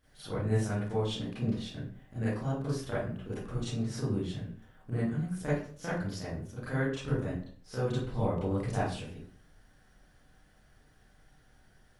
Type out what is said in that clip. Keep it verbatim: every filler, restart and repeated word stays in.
So in this unfortunate condition, and the club was threatened with approaching dissolution, when an unexpected circumstance occurred to prevent so deplorable a catastrophe.